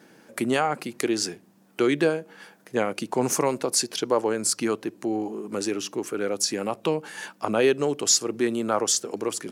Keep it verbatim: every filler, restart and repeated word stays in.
k nějaký krizi dojde, k nějaký konfrontaci třeba vojenského typu mezi Ruskou federací a NATO a najednou to svrbění naroste obrovským